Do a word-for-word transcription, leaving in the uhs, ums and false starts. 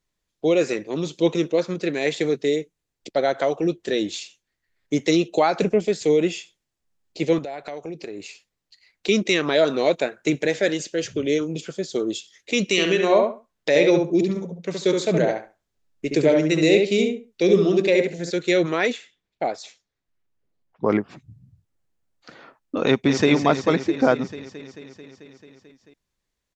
Por exemplo, vamos supor que no próximo trimestre eu vou ter que pagar cálculo três. E tem quatro professores que vão dar cálculo três. Quem tem a maior nota tem preferência para escolher um dos professores. Quem tem a menor, pega o último professor que sobrar. E tu vai entender que todo mundo quer ir para o professor que é o mais fácil. Quali- Eu pensei o mais qualificado.